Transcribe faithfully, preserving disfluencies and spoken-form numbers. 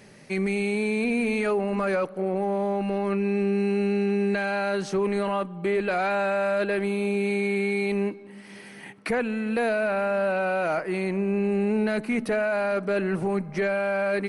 يوم يقوم الناس لرب العالمين كلا إن كتاب الفجار